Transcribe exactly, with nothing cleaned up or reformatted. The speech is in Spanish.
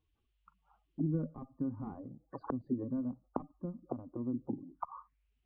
Either After High es considerada apta para todo el público.